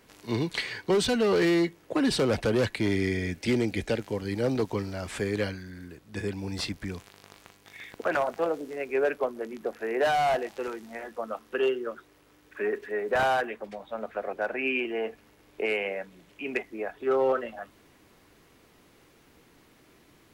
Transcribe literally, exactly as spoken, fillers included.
Uh-huh. Gonzalo, eh, ¿cuáles son las tareas que tienen que estar coordinando con la federal desde el municipio? Bueno, todo lo que tiene que ver con delitos federales, todo lo que tiene que ver con los predios federales, como son los ferrocarriles, eh, investigaciones,